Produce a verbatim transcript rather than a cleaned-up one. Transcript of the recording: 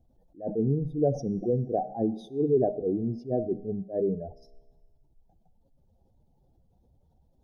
La península se encuentra al sur de la provincia de Punta Arenas.